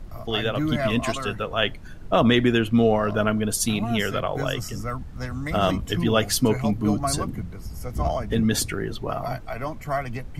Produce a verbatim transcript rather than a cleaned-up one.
hopefully uh, that'll keep you interested. Other... That like, oh, maybe there's more uh, that I'm going to see in here that I'll like. And, they're, they're um, if you like smoking boots and, that's all I do. and mystery as well. I, I don't try to get people